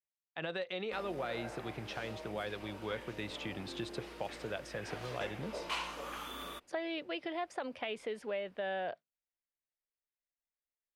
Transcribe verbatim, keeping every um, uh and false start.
And are there any other ways that we can change the way that we work with these students just to foster that sense of relatedness? So we could have some cases where the